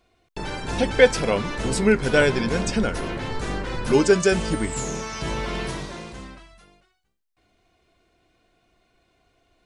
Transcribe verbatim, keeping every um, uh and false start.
택배처럼 웃음을 배달해드리는 채널 로젠젠티비.